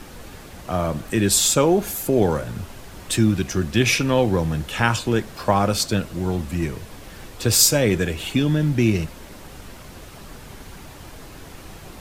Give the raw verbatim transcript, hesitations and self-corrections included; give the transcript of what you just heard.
Um, it is so foreign to the traditional Roman Catholic Protestant worldview to say that a human being